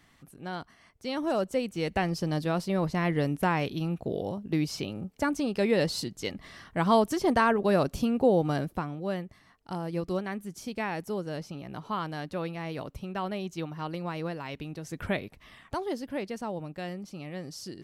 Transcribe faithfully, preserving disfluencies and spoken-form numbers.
那今天会有这一集的诞生呢，主要是因为我现在人在英国旅行将近一个月的时间。然后之前大家如果有听过我们访问呃有多男子气概的作者醒言的话呢，就应该有听到那一集我们还有另外一位来宾就是 Craig， 当初也是 Craig 介绍我们跟醒言认识，